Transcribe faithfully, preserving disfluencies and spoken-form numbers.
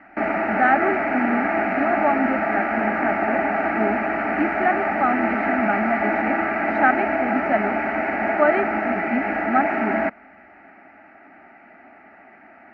দারুল উলুম দেওবন্দের প্রাক্তন ছাত্র ও ইসলামিক ফাউন্ডেশন বাংলাদেশের সাবেক পরিচালক ফরিদ উদ্দিন মাসুদ।